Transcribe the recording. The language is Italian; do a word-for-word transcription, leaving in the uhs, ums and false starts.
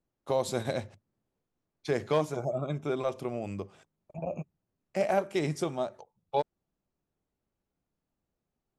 cose, cioè cose veramente dell'altro mondo. E eh, che insomma,